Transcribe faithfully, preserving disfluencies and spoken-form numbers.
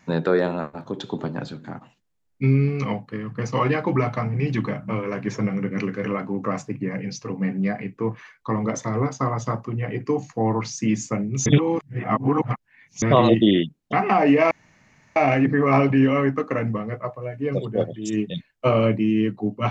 Nah, itu yang aku cukup banyak suka. Hmm, oke oke. Soalnya aku belakang ini juga eh, lagi senang dengar-dengar lagu klasik ya. Instrumennya itu kalau nggak salah salah satunya itu Four Seasons itu dari album dari Vivaldi. ah ya Vivaldi. Oh, itu keren banget. Apalagi yang udah di eh, digubah